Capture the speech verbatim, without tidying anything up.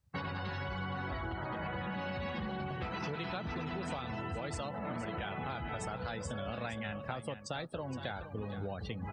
สวัสดีครับคุณผู้ฟัง Voice of America ภาคภาษาไทยเสนอรายงานข่าวสดสายตรงจากกรุงวอชิง